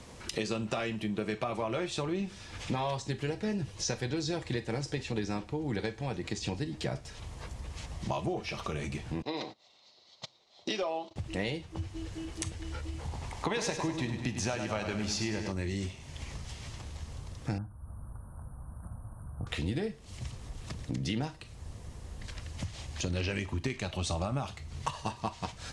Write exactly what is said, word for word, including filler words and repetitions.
Et Sondheim, tu ne devais pas avoir l'œil sur lui? Non, ce n'est plus la peine. Ça fait deux heures qu'il est à l'inspection des impôts où il répond à des questions délicates. Bravo, cher collègue. Mmh. Dis donc. Oui. Combien ça coûte une pizza livrée à domicile, à ton avis? Hein? Aucune idée. dix marques. Ça n'a jamais coûté quatre cent vingt marques.